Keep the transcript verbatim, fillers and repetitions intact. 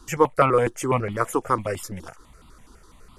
오십억 달러의 지원을 약속한 바 있습니다.